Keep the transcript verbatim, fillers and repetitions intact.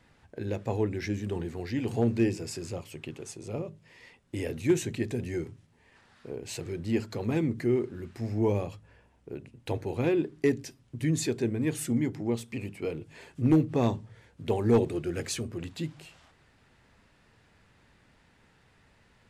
La parole de Jésus dans l'Évangile, rendez à César ce qui est à César et à Dieu ce qui est à Dieu. Euh, ça veut dire quand même que le pouvoir euh, temporel est d'une certaine manière soumis au pouvoir spirituel. Non pas dans l'ordre de l'action politique,